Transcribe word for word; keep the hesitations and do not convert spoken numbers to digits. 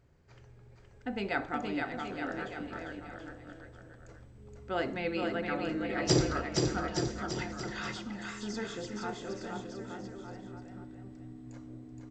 I think I'm probably I think I'm probably already but like maybe but like, like maybe like I should like gosh, my scissors just popped open.